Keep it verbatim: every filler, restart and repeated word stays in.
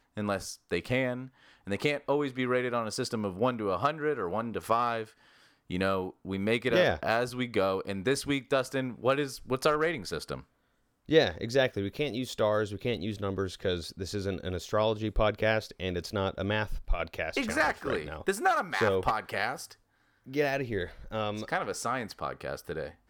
unless they can. And they can't always be rated on a system of one to one hundred or one to five. You know, we make it yeah. up as we go. And this week, Dustin, what is what's our rating system? Yeah, exactly. We can't use stars. We can't use numbers because this isn't an astrology podcast and it's not a math podcast. Exactly. Right now. This is not a math so, podcast. Get out of here. Um, it's kind of a science podcast today.